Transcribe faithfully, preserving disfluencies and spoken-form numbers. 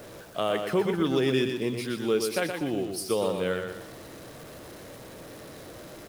Uh, COVID-related injured list, kind of cool, still on there.